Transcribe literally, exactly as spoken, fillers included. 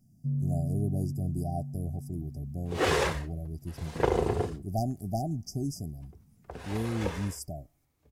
You know, everybody's gonna be out there, hopefully with their boat or whatever. If I'm if I'm chasing them, where would you start?